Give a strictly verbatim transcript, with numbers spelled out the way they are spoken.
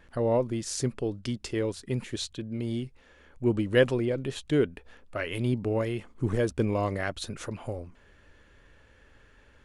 How all these simple details interested me will be readily understood by any boy who has been long absent from home.